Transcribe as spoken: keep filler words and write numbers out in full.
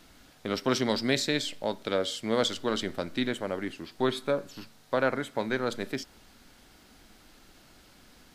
En los próximos meses, otras nuevas escuelas infantiles van a abrir sus puertas para responder a las necesidades